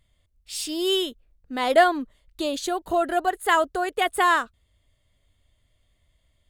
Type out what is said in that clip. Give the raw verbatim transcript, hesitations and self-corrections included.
शी! Madam, Keshav खोडरबर चावतोय त्याचा.